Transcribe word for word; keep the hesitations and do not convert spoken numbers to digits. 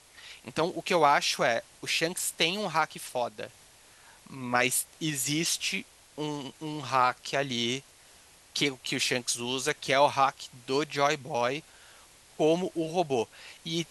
Então, o que eu acho é, o Shanks tem um hack foda, mas existe um, um hack ali que, que o Shanks usa, que é o hack do Joy Boy como o robô. E